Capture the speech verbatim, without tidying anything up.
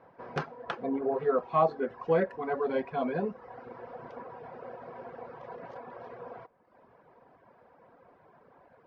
and you will hear a positive click whenever they come in.